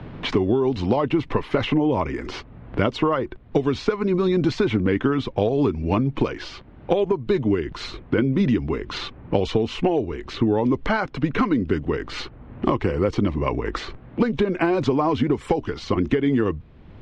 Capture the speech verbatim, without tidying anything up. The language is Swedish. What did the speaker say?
to the world's largest professional audience. That's right, over seventy million decision makers all in one place. All the big wigs, then medium wigs, also small wigs who are on the path to becoming big wigs. Okay, that's enough about wigs. LinkedIn Ads allows you to focus on getting your